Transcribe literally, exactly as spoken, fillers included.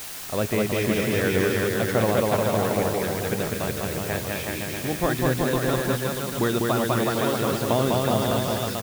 I like the idea of there. I've tried a lot of more important to where the final final